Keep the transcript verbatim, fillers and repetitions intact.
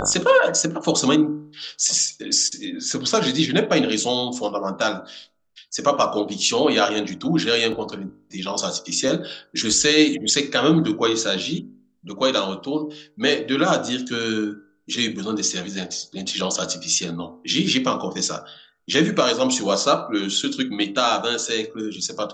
c'est pas, c'est pas forcément une, c'est, c'est, c'est pour ça que je dis, je n'ai pas une raison fondamentale. C'est pas par conviction, il y a rien du tout. J'ai rien contre l'intelligence artificielle. Je sais, je sais quand même de quoi il s'agit, de quoi il en retourne. Mais de là à dire que j'ai eu besoin des services d'intelligence artificielle, non. J'ai, j'ai pas encore fait ça. J'ai vu, par exemple, sur WhatsApp, le, ce truc Meta à vingt siècles, je sais pas